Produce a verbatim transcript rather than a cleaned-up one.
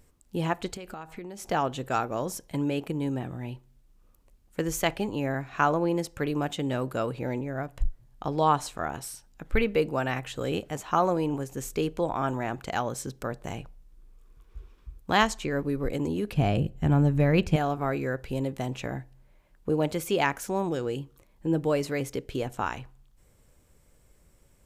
You have to take off your nostalgia goggles and make a new memory. For the second year, Halloween is pretty much a no-go here in Europe. A loss for us. A pretty big one, actually, as Halloween was the staple on-ramp to Ellis's birthday. Last year, we were in the U K, and on the very tail of our European adventure, we went to see Axel and Louie, and the boys raced at P F I.